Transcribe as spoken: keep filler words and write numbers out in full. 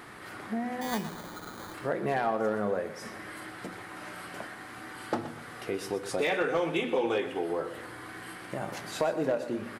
And right now there are no legs. Case looks like standard Home Depot legs will work. Yeah, slightly dusty.